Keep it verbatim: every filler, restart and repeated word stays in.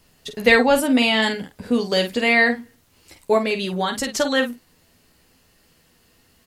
there was a man who lived there, or maybe wanted to live